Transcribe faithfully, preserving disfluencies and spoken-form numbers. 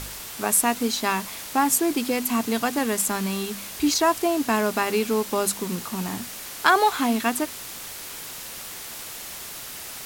وسط شهر و از سوی دیگه تبلیغات رسانه‌ای پیشرفت این برابری رو بازگو میکنن. اما حقیقت